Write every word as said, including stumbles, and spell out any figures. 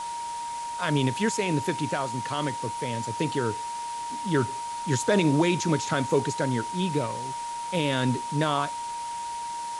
I mean, if you're saying the fifty thousand comic book fans, I think you're you're you're spending way too much time focused on your ego and not